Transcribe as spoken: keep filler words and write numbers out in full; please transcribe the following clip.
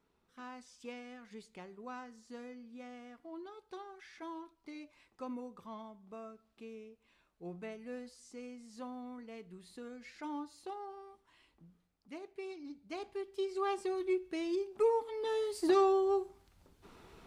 Rassière jusqu'à l'Oiselière, on entend chanter comme au grand bosquet. Aux belles saisons, les douces chansons des, des petits oiseaux du pays de Bournezeau.